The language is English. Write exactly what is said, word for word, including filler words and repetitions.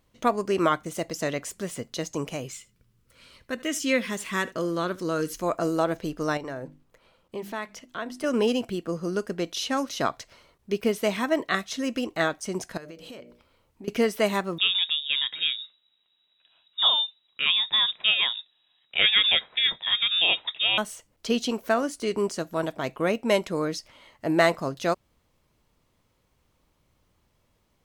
Probably mark this episode explicit, just in case. But this year has had a lot of lows for a lot of people I know. In fact, I'm still meeting people who look a bit shell-shocked because they haven't actually been out since COVID hit, because they have a... teaching fellow students of one of my great mentors, a man called Joe.